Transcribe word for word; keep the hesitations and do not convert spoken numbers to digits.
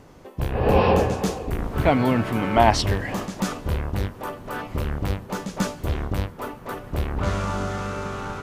Time to learn from the master.